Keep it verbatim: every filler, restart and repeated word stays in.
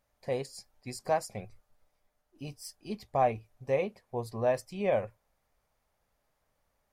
Tastes disgusting. Its eat-by date was last year.